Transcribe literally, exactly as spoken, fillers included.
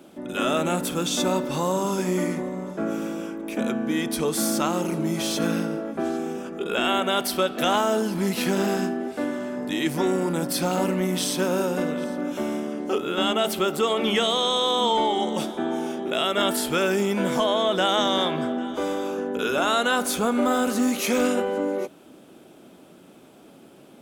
لعنت به شب‌هایی که بی تو سر میشه، لعنت به قلبی که دیوونه تر میشه، لعنت به دنیا، لعنت به این حالم، لعنت به مردی که